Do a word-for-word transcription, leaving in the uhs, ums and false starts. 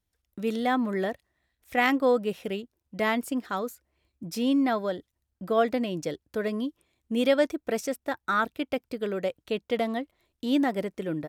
Villa Muller, Frank O Gehry, dancing house, gene Nouvel, golden Angel തുടങ്ങി നിരവധി പ്രശസ്ത ആർക്കിടെക്റ്റുകളുടെ കെട്ടിടങ്ങൾ ഈ നഗരത്തിലുണ്ട്.